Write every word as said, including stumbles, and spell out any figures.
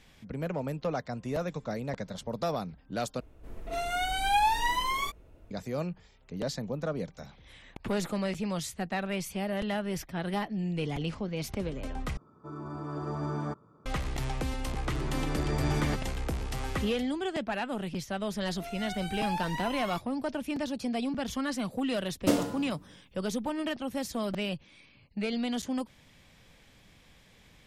En primer momento, la cantidad de cocaína que transportaban. Las investigación que ya se encuentra abierta. Pues como decimos, esta tarde se hará la descarga del alijo de este velero. Y el número de parados registrados en las oficinas de empleo en Cantabria bajó en cuatrocientas ochenta y una personas en julio respecto a junio, lo que supone un retroceso de del menos uno